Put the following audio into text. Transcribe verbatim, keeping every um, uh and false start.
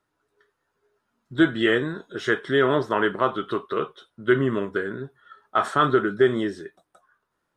Debienne jette Léonce dans les bras de Tototte, demi-mondaine, afin de le déniaiser.